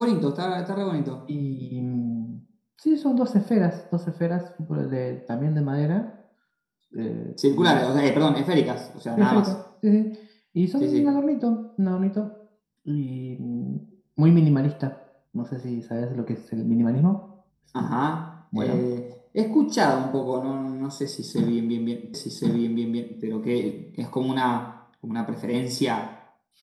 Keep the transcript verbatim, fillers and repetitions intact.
bonito, está, está re bonito. Y sí, son dos esferas, dos esferas de, también de madera. Eh, Circulares, o sea, eh, perdón, esféricas, o sea, nada más. Sí, sí. Y son sí, sí. un adornito, un adornito. Y muy minimalista. No sé si sabes lo que es el minimalismo. Ajá. Bueno. Eh, he escuchado un poco, no, no sé si sé bien, bien, bien, si sé bien, bien, bien, pero que es como una, como una preferencia